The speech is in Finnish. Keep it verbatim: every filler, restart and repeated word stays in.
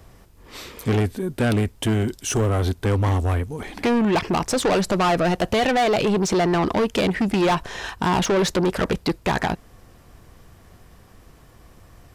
Eli tämä liittyy suoraan sitten jo maavaivoihin. Kyllä, vatsasuolistovaivoihin, että terveille ihmisille ne on oikein hyviä. Ää, suolistomikrobit tykkää käyttää